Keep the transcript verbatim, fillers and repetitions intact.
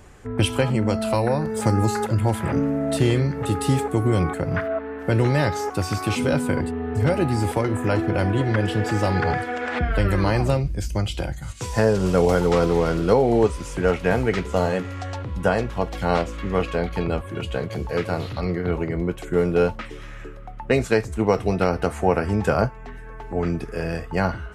Wir sprechen über Trauer, Verlust und Hoffnung. Themen, die tief berühren können. Wenn du merkst, dass es dir schwerfällt, hör dir diese Folge vielleicht mit einem lieben Menschen zusammen an. Denn gemeinsam ist man stärker. Hallo, hallo, hallo, hallo. Es ist wieder Sternwege-Zeit. Dein Podcast über Sternkinder für Sternkindeltern, Angehörige, Mitfühlende. Links, rechts, drüber, drunter, davor, dahinter. Und äh, ja,